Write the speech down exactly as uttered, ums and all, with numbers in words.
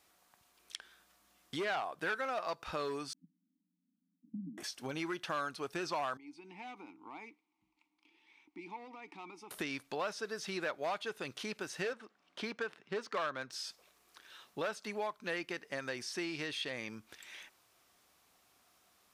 Yeah, they're going to oppose Christ when he returns with his armies in heaven, right? Behold, I come as a thief. Blessed is he that watcheth and keepeth his, keepeth his garments, lest he walk naked and they see his shame.